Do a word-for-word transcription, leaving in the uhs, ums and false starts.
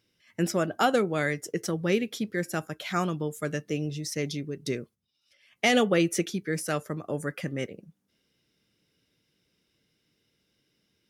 And so in other words, it's a way to keep yourself accountable for the things you said you would do, and a way to keep yourself from overcommitting.